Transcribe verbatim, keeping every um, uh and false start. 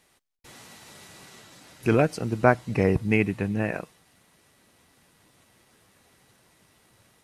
The latch on the back gate needed a nail.